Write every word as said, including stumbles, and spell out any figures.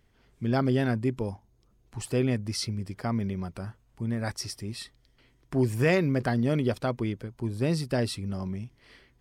Μιλάμε για έναν τύπο που στέλνει αντισημιτικά μηνύματα, που είναι ρατσιστής, που δεν μετανιώνει για αυτά που είπε, που δεν ζητάει συγγνώμη,